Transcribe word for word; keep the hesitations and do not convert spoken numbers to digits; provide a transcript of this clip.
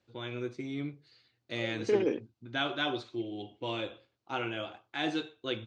playing on the team, and so that that was cool. But I don't know, as a like